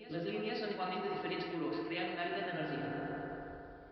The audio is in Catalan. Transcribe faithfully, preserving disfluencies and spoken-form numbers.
Les línies són igualment de diferents colors, creant un hàbitat d'energia.